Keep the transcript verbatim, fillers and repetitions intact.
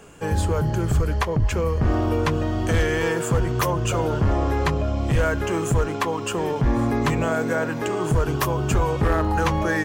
That's what I do for the culture. Hey, for the culture. Yeah, I do it for the culture. You know I gotta do it for the culture. Rap the bass.